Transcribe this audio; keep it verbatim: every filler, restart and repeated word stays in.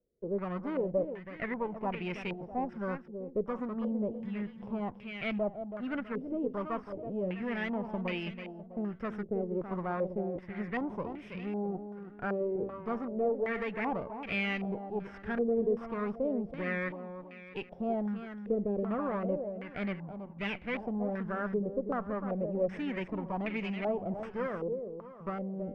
we're going to do, but everyone's got to be a safe listener. It doesn't mean that you can't end up, even if you're safe, like that's, you know, you and I know somebody who tested positive for the virus who, who's been safe, who uh, doesn't know where they got it, and it's kind of one of those scary things where it can jump out of nowhere, and if, and if that person were involved in the football program at U S C, they could have done everything right and still been